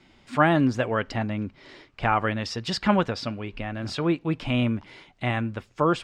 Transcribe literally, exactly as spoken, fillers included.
friends that were attending Calvary, and they said, just come with us some weekend. And so we, we came, and the first